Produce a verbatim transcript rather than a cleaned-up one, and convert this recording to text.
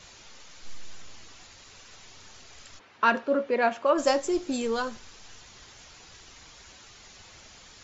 Артур Пирожков зацепила.